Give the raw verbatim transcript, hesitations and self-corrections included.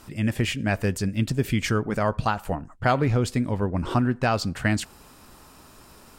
inefficient methods and into the future with our platform, proudly hosting over one hundred thousand transcripts.